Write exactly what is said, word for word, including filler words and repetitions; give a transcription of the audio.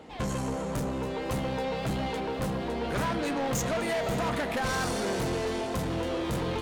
Grandi muscoli e poca carne,